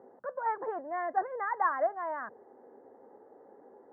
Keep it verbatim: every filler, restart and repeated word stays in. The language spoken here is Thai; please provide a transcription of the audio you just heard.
ก็ตัวเองผิดไงจะให้น้าด่าได้ไงอ่ะ